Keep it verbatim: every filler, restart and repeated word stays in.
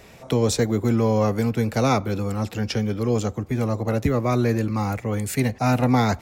Segue quello avvenuto in Calabria, dove un altro incendio doloso ha colpito la cooperativa Valle del Marro, e infine a Armagh,